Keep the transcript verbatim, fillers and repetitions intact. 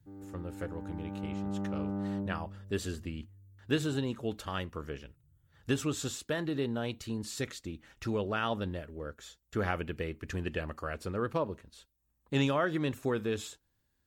from the Federal Communications Code. Now, this is the this is an equal time provision. This was suspended in nineteen sixty to allow the networks to have a debate between the Democrats and the Republicans. In the argument for this